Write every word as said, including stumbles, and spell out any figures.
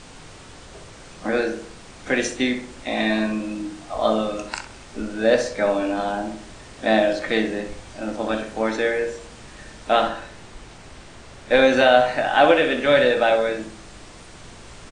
It was pretty steep and all of this going on. Man, it was crazy. And a whole bunch of forest areas. Uh, it was, uh, I would have enjoyed it if I was